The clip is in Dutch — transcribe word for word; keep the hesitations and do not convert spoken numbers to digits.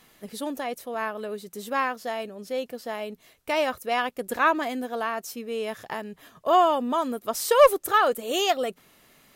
de gezondheid verwaarlozen, te zwaar zijn, onzeker zijn, keihard werken, drama in de relatie weer. En oh man, het was zo vertrouwd, heerlijk.